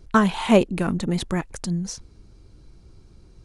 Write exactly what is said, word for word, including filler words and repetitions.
I hate going to Miss Braxton's.